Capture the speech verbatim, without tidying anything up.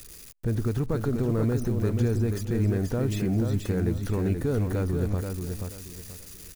Pentru că trupa cântă un amestec de jazz experimental și muzică electronică în cazul de față.